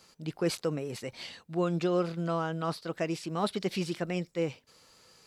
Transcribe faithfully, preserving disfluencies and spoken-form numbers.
di questo mese. Buongiorno al nostro carissimo ospite, fisicamente